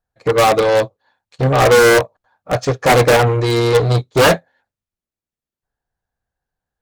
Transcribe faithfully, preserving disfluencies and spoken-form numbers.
che vado, che vado a cercare grandi nicchie.